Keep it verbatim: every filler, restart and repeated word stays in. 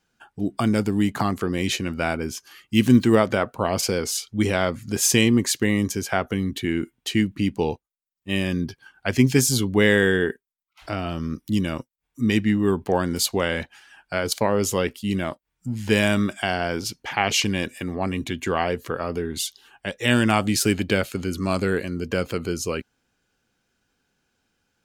another reconfirmation of that is even throughout that process, we have the same experiences happening to two people. And I think this is where, um, you know, maybe we were born this way, uh, as far as like, you know, them as passionate and wanting to drive for others. Uh, Aaron, obviously the death of his mother and the death of his like